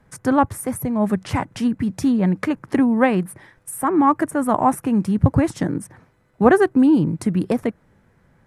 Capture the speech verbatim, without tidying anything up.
Still obsessing over ChatGPT and click-through rates, some marketers are asking deeper questions. What does it mean to be ethical?